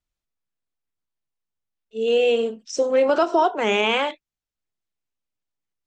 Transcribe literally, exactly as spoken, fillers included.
Yeah, Suri mới có phốt mà.